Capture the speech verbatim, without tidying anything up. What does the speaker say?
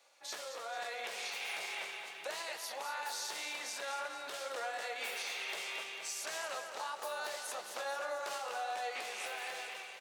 That's why she's underage. Santa Papa, it's a federal